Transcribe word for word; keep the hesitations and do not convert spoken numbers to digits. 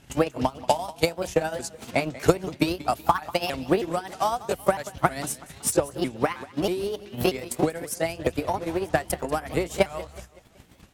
week among all cable shows and couldn't beat a five a m rerun of The Fresh Prince, so he rapped me via Twitter saying that the only reason I took a run at his show